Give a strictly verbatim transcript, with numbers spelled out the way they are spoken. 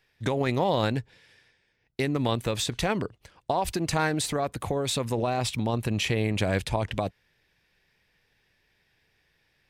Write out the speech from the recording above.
going on in the month of September. Oftentimes throughout the course of the last month and change, I have talked about